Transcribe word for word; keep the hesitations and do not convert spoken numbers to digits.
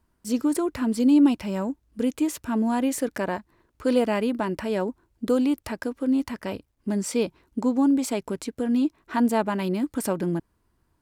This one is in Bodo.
जिगुजौ थामजिनै मायथाइयाव ब्रिटिश फामुवारि सोरखारा फोलेरारि बान्थायाव दलित थाखोफोरनि थाखाय मोनसे गुबुन बिसायख'थिफोरनि हानजा बानायनो फोसावदोंमोन।